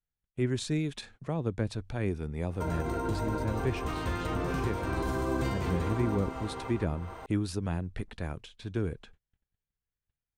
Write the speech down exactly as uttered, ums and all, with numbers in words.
He received rather better pay than the other men because he was ambitious and took shifts, and where heavy work was to be done, he was the man picked out to do it.